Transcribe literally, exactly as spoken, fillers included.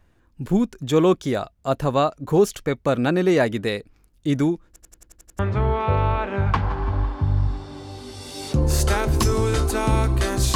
ಭೂತ್ ಜೋಲೋಕಿಯಾ ಅಥವಾ ಘೋಸ್ಟ್ ಪೆಪ್ಪರ್‌ನ ನೆಲೆಯಾಗಿದೆ. ಇದು